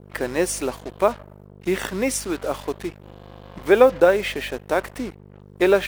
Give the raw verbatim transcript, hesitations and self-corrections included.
כנס לחופה, הכניסו את אחותי, ולא די ששתקתי, אלא